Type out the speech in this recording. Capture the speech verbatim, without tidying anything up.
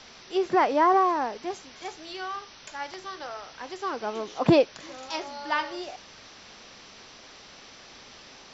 it's like ya lah that's that's me lor like I just want the I just want the government okay as bluntly